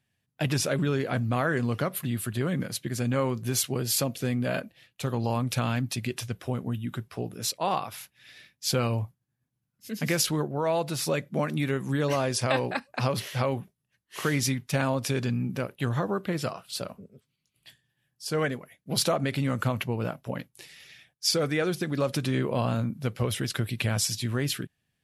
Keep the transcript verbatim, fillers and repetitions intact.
I just, I really admire and look up for you for doing this, because I know this was something that took a long time to get to the point where you could pull this off. So I guess we're, we're all just like wanting you to realize how, how, how crazy talented and uh, your hard work pays off. So, so anyway, we'll stop making you uncomfortable with that point. So the other thing we'd love to do on the post-race cookie cast is do race review.